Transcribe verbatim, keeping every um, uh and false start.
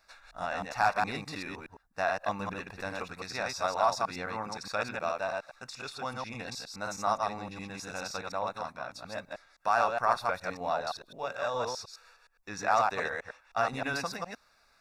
uh, and tapping into that unlimited potential, because yeah, psilocybe, everyone's excited about that. That's just one genus, and that's not the only genus that has psychedelic compounds. Man, bioprospecting wise, what else is out there? Uh, and you know, something